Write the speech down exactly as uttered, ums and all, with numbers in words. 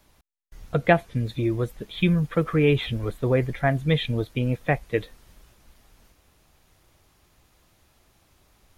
Augustine's view was that human procreation was the way the transmission was being effected.